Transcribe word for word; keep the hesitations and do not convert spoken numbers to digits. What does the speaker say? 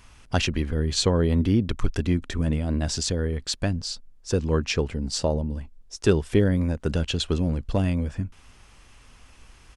"I should be very sorry indeed to put the Duke to any unnecessary expense," said Lord Chiltern solemnly, still fearing that the Duchess was only playing with him.